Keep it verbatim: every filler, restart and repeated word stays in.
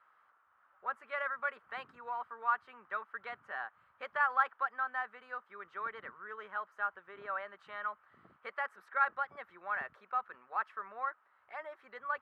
Once again, everybody, thank you all for watching. Don't forget to hit that like button on that video if you enjoyed it. It really helps out the video and the channel. Hit that subscribe button if you want to keep up and watch for more. And if you didn't like